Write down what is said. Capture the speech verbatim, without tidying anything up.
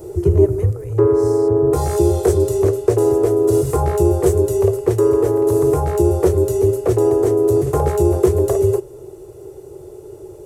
Give me a memories.